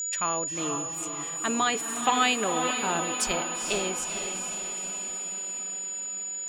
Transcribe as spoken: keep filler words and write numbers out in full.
child needs. And my final um, tip is